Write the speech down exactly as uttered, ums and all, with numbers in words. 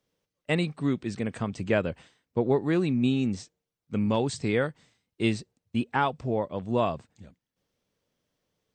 any group is going to come together. But what really means the most here is the outpour of love. Yep.